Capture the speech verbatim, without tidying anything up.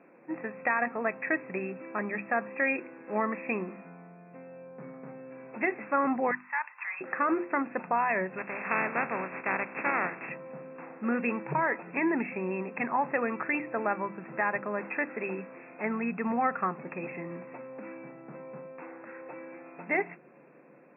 to static electricity on your substrate or machine. This foam board substrate comes from suppliers with a high level of static charge. Moving parts in the machine can also increase the levels of static electricity and lead to more complications. This